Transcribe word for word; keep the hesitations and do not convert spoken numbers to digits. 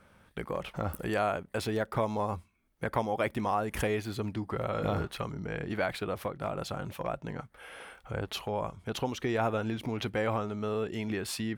Det er godt. Ja. Jeg, altså, jeg kommer... Jeg kommer jo rigtig meget i kredse, som du gør, ja. Tommy, med iværksættere, folk, der har deres egne forretninger. Og jeg tror, jeg tror måske, jeg har været en lille smule tilbageholdende med egentlig at sige,